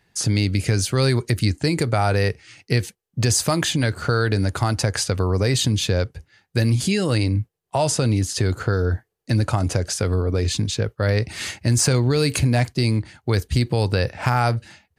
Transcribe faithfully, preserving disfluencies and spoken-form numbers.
to me, because really, if you think about it, if dysfunction occurred in the context of a relationship, then healing also needs to occur in the context of a relationship, right? And so really connecting with people that have